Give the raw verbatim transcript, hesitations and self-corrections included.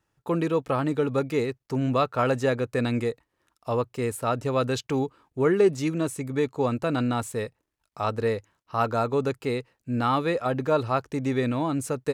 ಕೊಂಡಿರೋ ಪ್ರಾಣಿಗಳ್ ಬಗ್ಗೆ ತುಂಬಾ ಕಾಳಜಿ ಆಗತ್ತೆ ನಂಗೆ. ಅವಕ್ಕೆ ಸಾಧ್ಯವಾದಷ್ಟೂ ಒಳ್ಳೆ ಜೀವ್ನ ಸಿಗ್ಬೇಕು ಅಂತ ನನ್ನಾಸೆ. ಆದ್ರೆ ಹಾಗಾಗೋದಕ್ಕೆ ನಾವೇ ಅಡ್ಡ್ಗಾಲ್ ಹಾಕ್ತಿದಿವೇನೋ ಅನ್ಸತ್ತೆ.